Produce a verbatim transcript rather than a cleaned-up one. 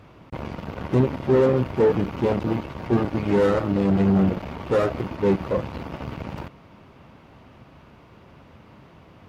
Saint Clair floated gently through the air, landing on the track of Descartes.